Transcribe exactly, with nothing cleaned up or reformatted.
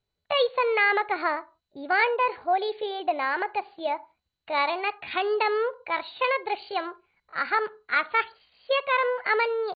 Tyson नामकः Evander Holyfield नामकस्य कर्णखण्डं कर्षणदृश्यम् अहम् असह्यकरम् अमन्ये।